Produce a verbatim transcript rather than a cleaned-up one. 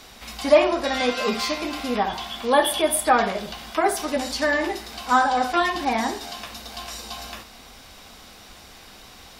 Today we're going to make a chicken pita. Let's get started. First we're going to turn on our frying pan.